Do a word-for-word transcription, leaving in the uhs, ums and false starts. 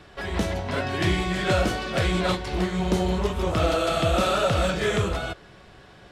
ندري إلى أين الطيور تهاجر.